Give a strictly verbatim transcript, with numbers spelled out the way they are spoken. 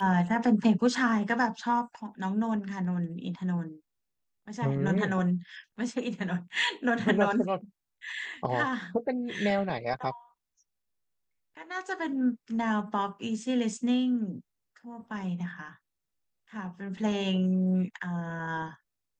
เอ่อถ้าเป็นเพลงผู้ชายก็แบบชอบของน้องนนท์ค่ะนนท์อินทนนท์ไม่ใช่อืนนทนนมท์ไม่ใช่อินทนนท์นนทนนท์นนทนนท์อ๋อค่ะเขาเป็นแนวไหนอะครับก็น่าจะเป็นแนว pop easy listening ทั่วไปนะคะค่ะเป็นเพลงเอ่อ